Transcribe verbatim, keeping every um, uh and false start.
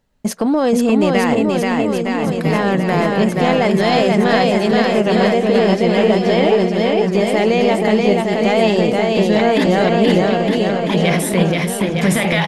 Es como en general, general, general, la verdad es que a las nueve es más, en los programas de televisión a las nueve ya sale la cancioncita de eso era de ir a dormir. Ya sé, ya sé, pues acá,